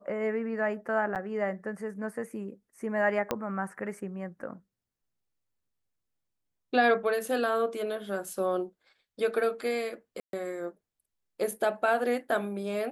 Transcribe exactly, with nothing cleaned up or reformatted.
he vivido ahí toda la vida, entonces no sé si, si me daría como más crecimiento. Claro, por ese lado tienes razón. Yo creo que eh, está padre también